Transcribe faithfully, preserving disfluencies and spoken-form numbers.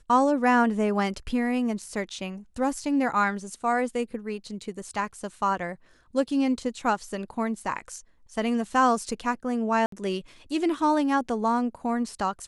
All around they went, peering and searching, thrusting their arms as far as they could reach into the stacks of fodder, looking into troughs and corn sacks, setting the fowls to cackling wildly, even hauling out the long corn stalks